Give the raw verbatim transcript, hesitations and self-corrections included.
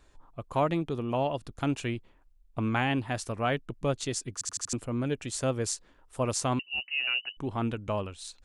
According to the law of the country, a man has the right to purchase exemption from military service for a sum of two hundred dollars.